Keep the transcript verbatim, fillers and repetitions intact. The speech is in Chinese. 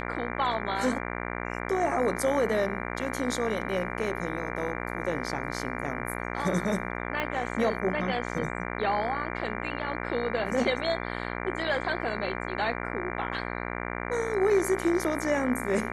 哭爆吗？对啊，我周围的人就听说连连 gay 朋友都哭得很伤心这样子。哦，那个是那个是有啊，肯定要哭的。前面基本上可能每集都在哭吧。啊，我也是听说这样子。